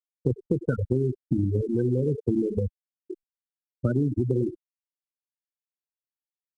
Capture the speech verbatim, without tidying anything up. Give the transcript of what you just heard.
sospettate infine nel loro collego. Parigi Brest.